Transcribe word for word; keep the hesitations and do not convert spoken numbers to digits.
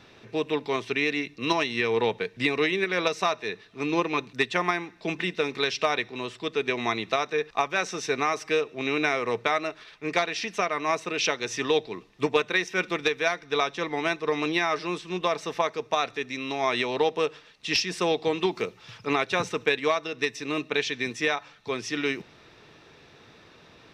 Putul construirii noi Europe, din ruinele lăsate în urmă de cea mai cumplită încleștare cunoscută de umanitate, avea să se nască Uniunea Europeană, în care și țara noastră și-a găsit locul. După trei sferturi de veac, de la acel moment, România a ajuns nu doar să facă parte din noua Europa, ci și să o conducă, în această perioadă deținând președinția Consiliului